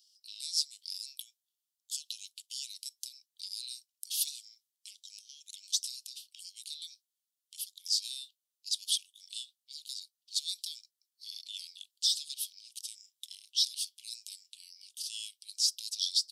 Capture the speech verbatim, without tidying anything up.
لازم يبقى عنده قدرة كبيرة جدا على فهم الجمهور المستهدف اللي هو بيكلمه بيفكر ازاي، اسباب سلوكهم ايه، وهكذا. سواء انت يعني بتشتغل في الماركتينج، بتشتغل في براندنج، ماركتير، براند ستراتيجيست،